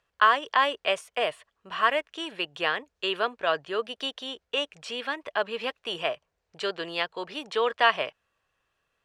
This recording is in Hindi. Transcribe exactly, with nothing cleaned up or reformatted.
I I S F Bharat की विज्ञान एवं प्रौद्योगिकी की एक जीवंत अभिव्यक्ति है, जो दुनिया को भी जोड़ता है।